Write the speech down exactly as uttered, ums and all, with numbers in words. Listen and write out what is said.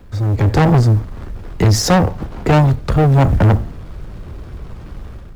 soixante-quatorze et cent quatre-vingts. Alors,